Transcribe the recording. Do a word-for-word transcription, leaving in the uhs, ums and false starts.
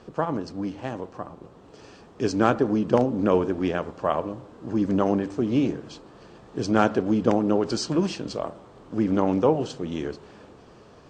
The problem is we have a problem. It's not that we don't know that we have a problem. We've known it for years. It's not that we don't know what the solutions are. We've known those for years.